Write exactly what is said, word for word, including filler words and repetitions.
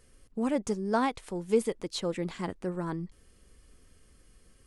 What a delightful visit the children had at the run.